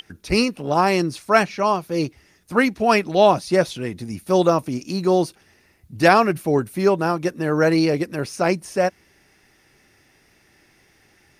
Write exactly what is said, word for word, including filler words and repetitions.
thirteenth. Lions fresh off a three-point loss yesterday to the Philadelphia Eagles down at Ford Field. Now getting their ready, uh, getting their sights set